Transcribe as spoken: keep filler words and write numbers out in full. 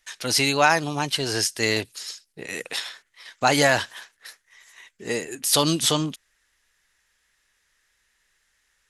Pero sí digo, ay, no manches, este, eh, vaya, eh, son, son